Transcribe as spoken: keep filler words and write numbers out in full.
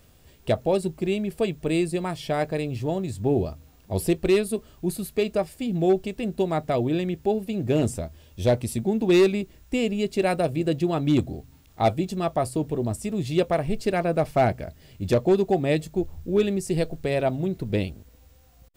que após o crime foi preso em uma chácara em João Lisboa. Ao ser preso, o suspeito afirmou que tentou matar William por vingança, já que, segundo ele, teria tirado a vida de um amigo. A vítima passou por uma cirurgia para retirada da faca e, de acordo com o médico, William se recupera muito bem.